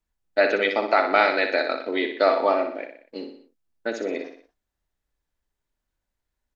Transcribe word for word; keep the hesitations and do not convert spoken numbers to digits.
แต่จะมีความต่างบ้างในแต่ละทวีปก็ว่ากันไปอืมน่าจะมี